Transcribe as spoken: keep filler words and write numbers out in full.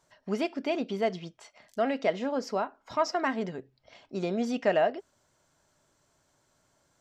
Vous écoutez l'épisode huit, dans lequel je reçois François-Marie Dru. Il est musicologue,